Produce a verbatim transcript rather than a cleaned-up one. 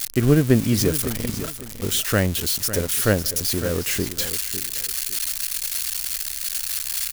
It would have been easier for him, with strangers instead of friends, to see their retreat.